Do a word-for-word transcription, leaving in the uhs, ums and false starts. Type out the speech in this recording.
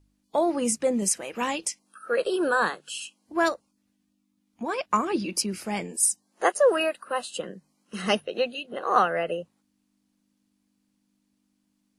always been this way, right? Pretty much. Well, why are you two friends? That's a weird question. I figured you'd know already.